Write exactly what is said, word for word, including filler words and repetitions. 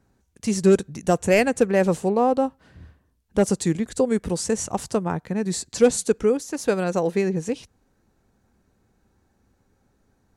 het is door dat trainen te blijven volhouden dat het u lukt om uw proces af te maken. Hè. Dus trust the process, we hebben het al veel gezegd.